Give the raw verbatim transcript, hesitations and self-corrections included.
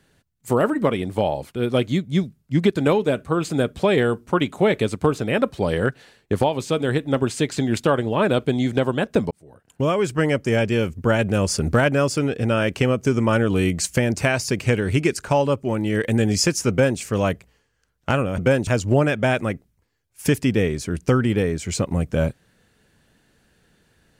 for everybody involved. Like you, you, you get to know that person, that player, pretty quick as a person and a player. If all of a sudden they're hitting number six in your starting lineup and you've never met them before. Well, I always bring up the idea of Brad Nelson. Brad Nelson and I came up through the minor leagues. Fantastic hitter. He gets called up one year and then he sits the bench for like, I don't know, bench has one at bat in like fifty days or thirty days or something like that.